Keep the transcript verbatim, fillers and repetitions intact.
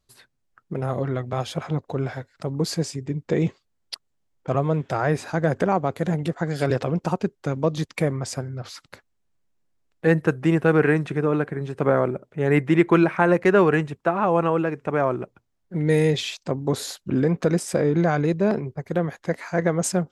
ما انا هقول لك بقى، اشرح لك كل حاجه. طب بص يا سيدي، انت ايه، طالما انت عايز حاجه هتلعب بعد كده هنجيب حاجه غاليه. طب انت حاطط بادجت كام مثلا لنفسك؟ انت اديني طيب الرينج كده، اقول لك الرينج تبعي ولا لا، يعني اديني كل حاله كده والرينج بتاعها وانا اقول لك تبعي ولا لا. ماشي. طب بص، اللي انت لسه قايل لي عليه ده، انت كده محتاج حاجه مثلا